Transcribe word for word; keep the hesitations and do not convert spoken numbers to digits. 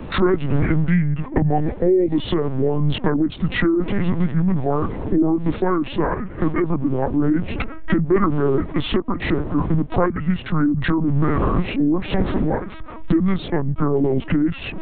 Tragedy, indeed, among all the sad ones by which the charities of the human heart or the fireside have ever been outraged, can better merit a separate chapter in the private history of German manners or social life than this unparalleled case.